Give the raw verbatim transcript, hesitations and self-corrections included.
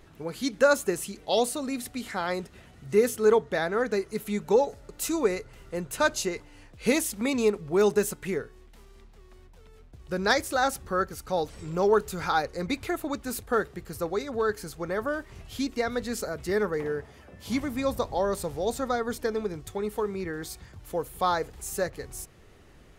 And when he does this, he also leaves behind this little banner that if you go to it and touch it, his minion will disappear. The knight's last perk is called Nowhere to Hide, and be careful with this perk because the way it works is whenever he damages a generator, he reveals the auras of all survivors standing within twenty-four meters for five seconds.